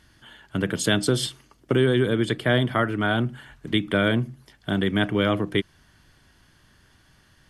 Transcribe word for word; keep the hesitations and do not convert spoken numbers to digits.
and the consensus. But he, he was a kind-hearted man, deep down, and he meant well for people.